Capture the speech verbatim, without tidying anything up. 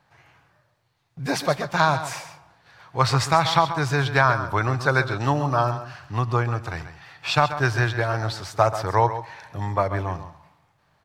Despachetați! O să stați șaptezeci de ani. Voi nu înțelegeți. Nu un an, nu doi, nu trei. șaptezeci de ani o să stați robi în Babilon.